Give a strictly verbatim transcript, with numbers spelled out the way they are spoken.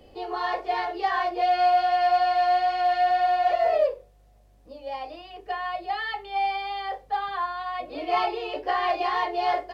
Нема земляне, невеликое место, невеликое место.